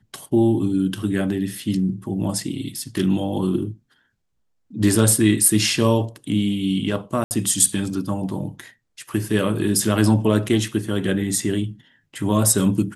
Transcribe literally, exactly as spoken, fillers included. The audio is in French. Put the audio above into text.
trop euh, de regarder les films. Pour moi, c'est c'est tellement euh, déjà c'est c'est short et il y a pas assez de suspense dedans, donc je préfère. euh, C'est la raison pour laquelle je préfère regarder les séries. Tu vois, c'est un peu